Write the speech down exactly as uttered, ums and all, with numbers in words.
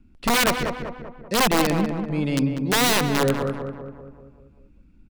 Connecticut. Indian, meaning Lion River.